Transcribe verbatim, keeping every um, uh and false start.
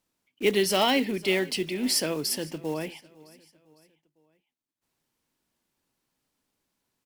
"It is I who dared to do so," said the boy.